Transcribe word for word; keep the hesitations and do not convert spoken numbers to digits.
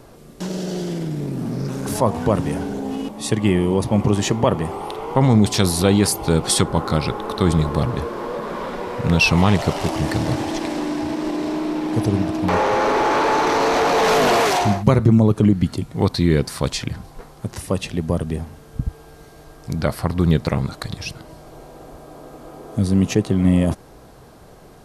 Фак Барби. Сергей, у вас, по-моему, прозвище Барби. По-моему, сейчас заезд все покажет. Кто из них Барби? Наша маленькая пухленькая Барбичка. Который любит молоко. Барби-молоколюбитель. Вот ее и отфачили. Отфачили Барби. Да, в Форду нет равных, конечно. Замечательные